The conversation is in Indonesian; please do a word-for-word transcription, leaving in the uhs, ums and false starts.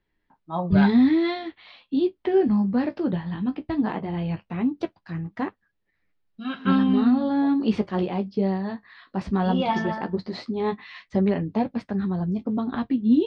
Mau nggak? Nah, itu nobar tuh udah lama kita nggak ada layar tancap kan, Kak? Mm-mm. Malam-malam, ih sekali aja. Pas malam Iya. tujuh belas Agustusnya, sambil entar pas tengah malamnya kembang api.